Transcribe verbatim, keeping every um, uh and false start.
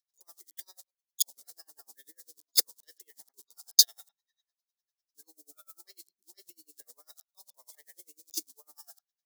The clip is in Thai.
ความผิดพลาดของพนักงานเราในเรื่องขนมได้เปลี่ยนนะครับลูกค้าอาจจะดูไม่ไม่ดีแต่ว่าต้องขออภัยในที่นี้จริงๆว่า